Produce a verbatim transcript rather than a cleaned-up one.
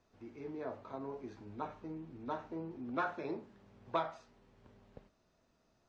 The Emir of Kano is nothing, nothing, nothing but